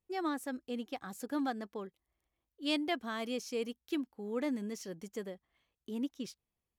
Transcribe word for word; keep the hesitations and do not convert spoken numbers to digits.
കഴിഞ്ഞ മാസം എനിക്ക് അസുഖം വന്നപ്പോൾ എൻറെ ഭാര്യ ശരിക്കും കൂടെ നിന്ന് ശ്രദ്ധിച്ചത് എനിക്കിഷ്ടമായി.